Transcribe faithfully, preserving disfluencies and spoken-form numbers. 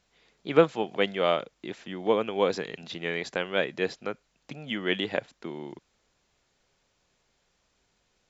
even for when you are if you want to work as an engineer next time right there's nothing you really have to